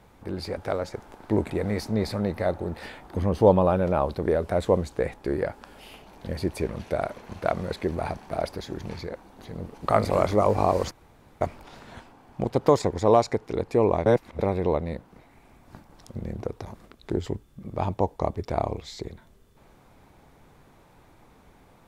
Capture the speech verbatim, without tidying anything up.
Tällaiset plugit, ja niissä, niissä on ikään kuin, kun se on suomalainen auto vielä, tai Suomessa tehty, ja, ja sitten siinä on tämä, tämä myöskin vähäpäästöisyys, niin se, siinä on kansalaisrauhaa osta. Mutta tuossa kun sä laskettelet jollain Ferrarilla, niin, niin tota, kyllä sulla vähän pokkaa pitää olla siinä.